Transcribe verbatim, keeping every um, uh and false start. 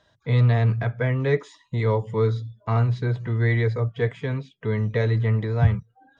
In an appendix, he offers answers to various objections to intelligent design.